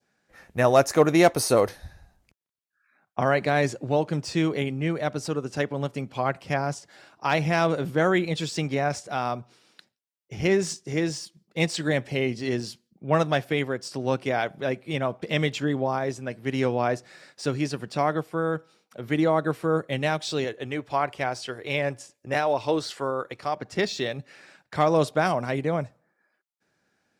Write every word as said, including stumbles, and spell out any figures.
Now let's go to the episode. All right, guys, welcome to a new episode of the Type one Lifting Podcast. I have a very interesting guest. Um, his his Instagram page is one of my favorites to look at, like, you know, imagery wise and like video wise. So he's a photographer, a videographer, and actually a, a new podcaster, and now a host for a competition. Carlos Bown, how you doing?